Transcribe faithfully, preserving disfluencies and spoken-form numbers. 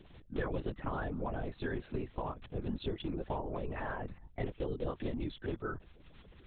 There was a time when I seriously thought of inserting the following ad in a Philadelphia newspaper.